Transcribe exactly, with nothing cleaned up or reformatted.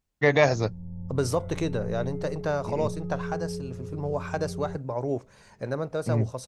حاجة جاهزة. بالظبط كده. يعني انت انت خلاص، انت الحدث اللي في الفيلم هو حدث واحد معروف. انما انت مثلا ابو مم.